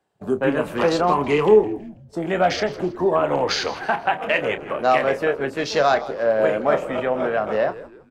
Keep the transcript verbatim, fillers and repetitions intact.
Depuis la flèche Tanguero, c'est que les vachettes qui courent à Longchamp. Quelle époque. Non, monsieur, monsieur Chirac, euh, oui. moi je suis Jérôme Le Verdière.